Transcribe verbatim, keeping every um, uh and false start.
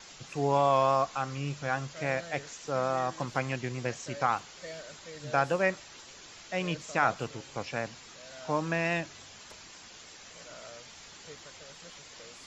il suo amico e anche ex uh, compagno di università. Da dove è iniziato tutto? Cioè, come